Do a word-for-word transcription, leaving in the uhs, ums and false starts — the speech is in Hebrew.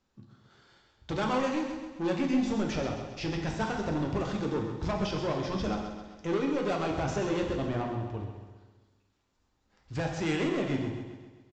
אתה יודע מה הוא יגיד? הוא יגיד אם זו ממשלה שמכסחת את המונופול הכי גדול כבר בשבוע הראשון שלה, אלוהים יודע מה היא תעשה ליתר המאה המונופולים. והצעירים יגידו,